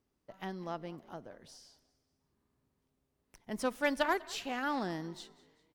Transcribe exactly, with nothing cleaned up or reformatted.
and loving others. And so, friends, our challenge